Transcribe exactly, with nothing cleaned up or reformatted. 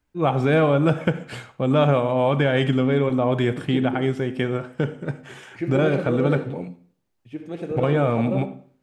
لحظة ولا ولا اقعدي عجل باين ولا اقعدي يا تخينة حاجة زي كده. شفت ده المشهد خلي وهو بالك. داخل شفت مشهد وهو داخل مية م- المحاضره.